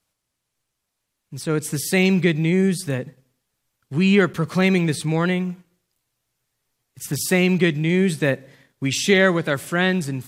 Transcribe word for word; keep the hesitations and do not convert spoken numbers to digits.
And so it's the same good news that we are proclaiming this morning. It's the same good news that we share with our friends and